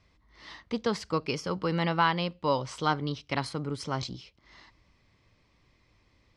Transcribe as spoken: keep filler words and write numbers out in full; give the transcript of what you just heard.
Tyto skoky jsou pojmenovány po slavných krasobruslařích.